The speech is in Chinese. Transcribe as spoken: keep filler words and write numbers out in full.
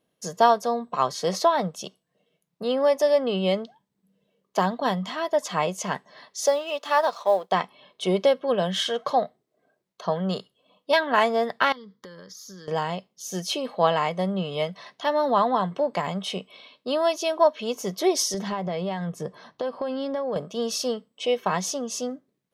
纸造中饱食算计，因为这个女人掌管他的财产，生育他的后代，绝对不能失控。同理，让男人爱得死来死去活来的女人，他们往往不敢娶，因为见过彼此最失态的样子，对婚姻的稳定性缺乏信心。